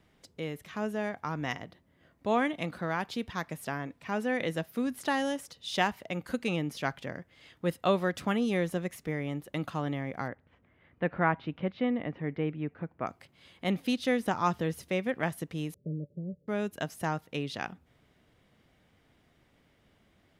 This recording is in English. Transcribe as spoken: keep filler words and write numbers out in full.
is Kausar Ahmed. Born in Karachi, Pakistan, Kausar is a food stylist, chef, and cooking instructor with over twenty years of experience in culinary arts. The Karachi Kitchen is her debut cookbook and features the author's favorite recipes from the crossroads of South Asia.